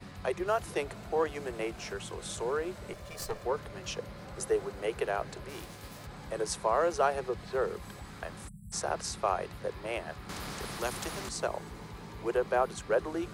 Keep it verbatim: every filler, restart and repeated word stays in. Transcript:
I do not think poor human nature so sorry a piece of workmanship as they would make it out to be, and as far as I have observed, I am satisfied that man, if left to himself, would about as readily